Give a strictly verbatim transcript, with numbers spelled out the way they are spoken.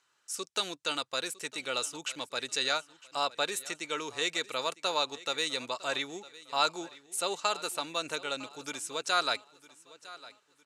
ಸುತ್ತಮುತ್ತಣ ಪರಿಸ್ಥಿತಿಗಳ ಸೂಕ್ಷ್ಮ ಪರಿಚಯ, ಆ ಪರಿಸ್ಥಿತಿಗಳು ಹೇಗೆ ಪ್ರವರ್ತವಾಗುತ್ತವೆ ಎಂಬ ಅರಿವು ಹಾಗೂ ಸೌಹಾರ್ದ ಸಂಬಂಧಗಳನ್ನು ಕುದುರಿಸುವ ಚಾಲಾಕಿ.